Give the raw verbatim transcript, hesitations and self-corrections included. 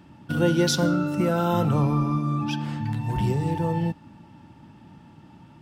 Reyes ancianos que murieron